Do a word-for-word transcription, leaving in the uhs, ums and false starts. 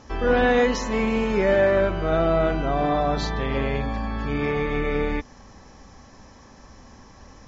Praise the everlasting King.